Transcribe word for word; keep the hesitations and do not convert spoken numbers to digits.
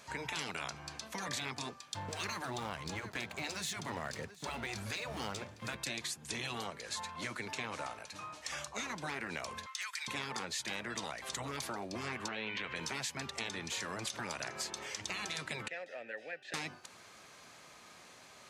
can count on. For example, whatever line you pick in the supermarket will be the one that takes the longest. You can count on it. On a brighter note, you can count on Standard Life to offer a wide range of investment and insurance products. And you can count on their website